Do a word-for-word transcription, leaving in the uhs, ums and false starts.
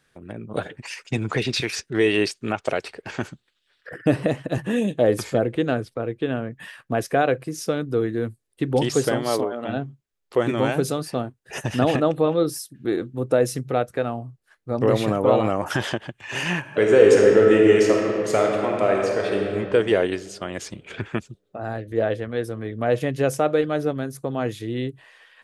né? Não- Que nunca a gente veja isso na prática. É, espero que não, espero que não. Mas, cara, que sonho doido. Que bom Que que foi só sonho um sonho, maluco, né? né? Pois Que não bom que foi é? só um sonho. Não, não vamos eh, botar isso em prática, não. Vamos Vamos deixar não, pra vamos lá. não. Pois é isso, amigo. Eu liguei só porque eu precisava te contar isso, que eu achei muita viagem esse sonho assim. Ai, viagem mesmo, amigo. Mas a gente já sabe aí mais ou menos como agir.